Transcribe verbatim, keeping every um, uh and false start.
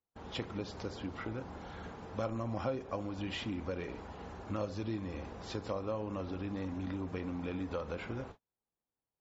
چکلیست تصویب شده، برنامه های آموزشی برای ناظرین ستاده و ناظرین ملی و بین المللی داده شده.